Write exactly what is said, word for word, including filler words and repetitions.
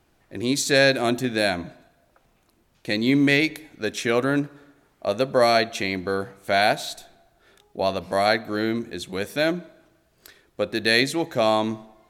And he said unto them, Can you make the children of the bride chamber fast, while the bridegroom is with them? But the days will come